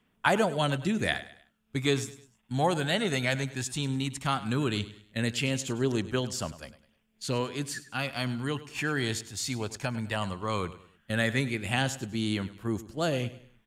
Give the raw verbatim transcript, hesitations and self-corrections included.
I don't want to do that because more than anything, I think this team needs continuity and a chance to really build something. So it's I, I'm real curious to see what's coming down the road, and I think it has to be improved play